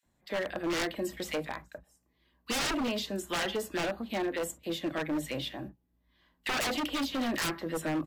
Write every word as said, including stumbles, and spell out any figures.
of Americans for Safe Access. We are the nation's largest medical cannabis patient organization. Through education and activism,